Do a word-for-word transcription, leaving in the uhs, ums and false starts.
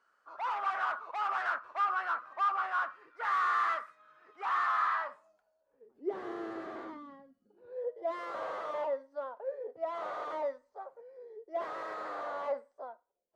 Oh my god! Oh my god! Oh my god! Oh my god! Yes! Yes! Yes! Yes! Yes! Yes!